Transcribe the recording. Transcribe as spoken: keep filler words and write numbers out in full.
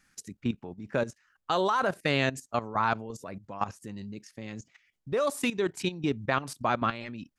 people, because a lot of fans of rivals like Boston and Knicks fans, they'll see their team get bounced by Miami